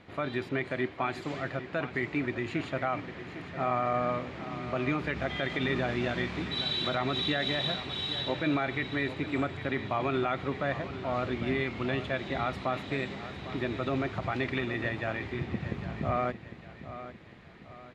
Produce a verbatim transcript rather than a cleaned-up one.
पर जिसमें करीब पाँच सौ अठहत्तर पेटी विदेशी शराब बल्लियों से ढक करके ले जाई जा रही थी बरामद किया गया है। ओपन मार्केट में इसकी कीमत करीब बावन लाख रुपए है और ये बुलंदशहर के आसपास के जनपदों में खपाने के लिए ले जाई जा रही थी।